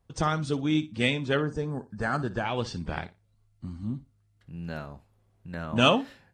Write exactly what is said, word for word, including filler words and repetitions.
times a week, games, everything down to Dallas and back. Mm-hmm. No, no, no.